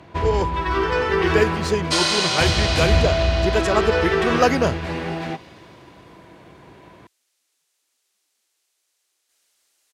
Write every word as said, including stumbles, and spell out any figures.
ও, এটাই কি সেই নতুন হাইব্রিড গাড়িটা যেটা চালাতে পেট্রোল লাগে না?